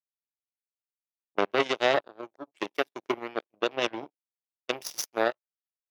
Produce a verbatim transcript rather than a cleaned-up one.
La daïra regroupe les quatre communes d'Amalou, M'Cissna.